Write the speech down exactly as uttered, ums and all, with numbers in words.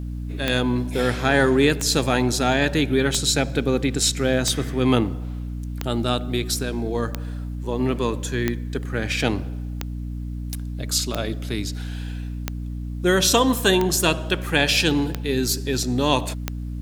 Um, there are higher rates of anxiety, greater susceptibility to stress with women, and that makes them more vulnerable to depression. Next slide, please. There are some things that depression is, is not.